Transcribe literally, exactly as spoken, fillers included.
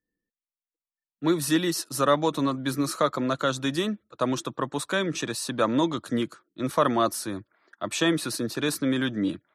Мы взялись за работу над бизнес-хаком на каждый день, потому что пропускаем через себя много книг, информации, общаемся с интересными людьми